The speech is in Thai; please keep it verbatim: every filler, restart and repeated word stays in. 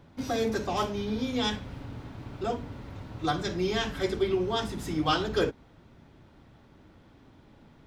เป็นแต่ตอนนี้ไงแล้วหลังจากนี้ใครจะไปรู้ว่าสิบสี่วันแล้วเกิด